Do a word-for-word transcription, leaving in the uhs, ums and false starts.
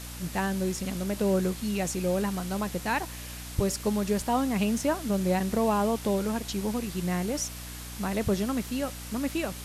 pintando, diseñando metodologías y luego las mando a maquetar, pues como yo he estado en agencia donde han robado todos los archivos originales, ¿vale? Pues yo no me fío, no me fío.